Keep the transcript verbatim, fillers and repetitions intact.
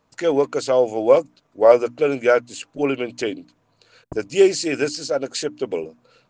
Healthcare workers, however, worked while the clinic had its poor intent. The D A said this is unacceptable.